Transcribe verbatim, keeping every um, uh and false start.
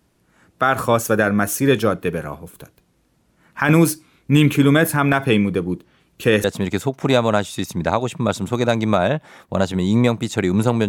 برخاست و در مسیر جاده به راه افتاد. هنوز نیم کیلومتر هم نپیموده بود که 아침 이렇게 속풀이 한번 하실 수 있습니다. 하고 싶은 말씀 소개 담긴 말 원하시면 익명 삐처리 음성